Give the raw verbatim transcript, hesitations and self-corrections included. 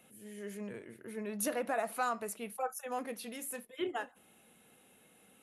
Je je ne je ne dirai pas la fin parce qu'il faut absolument que tu lises ce film.